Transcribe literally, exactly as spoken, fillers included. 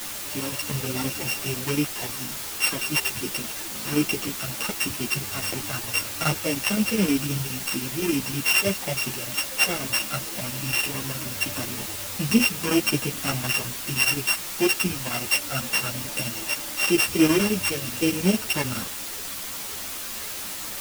Life in the life is a really sophisticated, breathtaking, and captivating African. An enchanting radiant beauty who radiates self-confidence, charms, and unleashed magnetic allure. This breathtaking Amazon is rich, boasting vibes and charming energy. She's a real gem, a nocturnal,